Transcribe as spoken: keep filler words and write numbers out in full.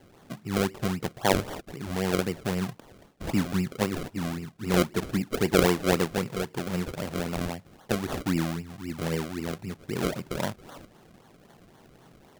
making the past more relevant to no defeat regular water one or the one I want on my obviously we will we have no feel like that.